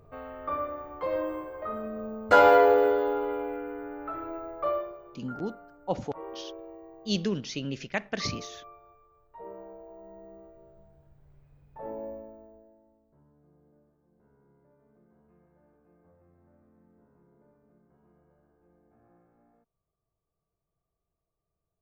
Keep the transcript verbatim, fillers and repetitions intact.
Contingut o fons i d'un significat precís.